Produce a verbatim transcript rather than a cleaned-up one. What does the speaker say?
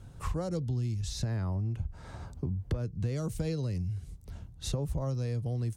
incredibly sound, but they are failing. So far, they have only